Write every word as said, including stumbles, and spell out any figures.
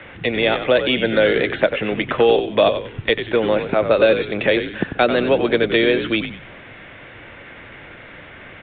in the applet, even though exception will be caught, but it's still nice to have that there just in case. And then what we're going to do is we